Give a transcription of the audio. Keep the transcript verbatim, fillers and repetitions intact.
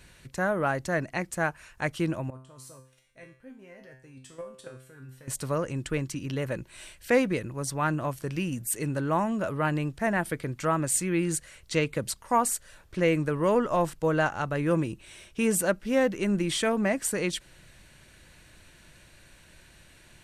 writer and actor Akin Omotoso, and premiered at the Toronto Film Festival in twenty eleven. Fabian was one of the leads in the long-running Pan-African drama series Jacob's Cross, playing the role of Bola Abayomi. He has appeared in the Showmax, the H